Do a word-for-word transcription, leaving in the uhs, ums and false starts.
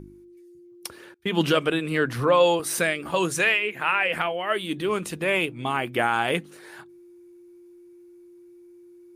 People jumping in here. Dro saying, Jose, hi, how are you doing today, my guy?